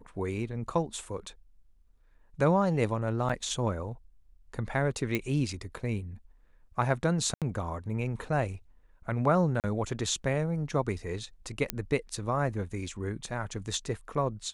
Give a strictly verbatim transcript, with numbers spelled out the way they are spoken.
weed and coltsfoot. Though I live on a light soil, comparatively easy to clean, I have done some gardening in clay, and well know what a despairing job it is to get the bits of either of these roots out of the stiff clods.